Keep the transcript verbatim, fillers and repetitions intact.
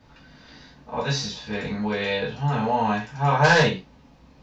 Oh, this is feeling weird. I don't know why. Oh, hey!